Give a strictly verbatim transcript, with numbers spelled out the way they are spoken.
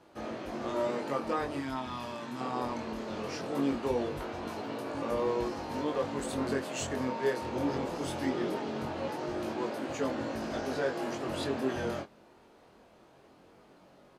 Катание на шхуне Дол, ну, допустим, экзотическое мероприятие, ужин в пустыне. Вот, причем обязательно, чтобы все были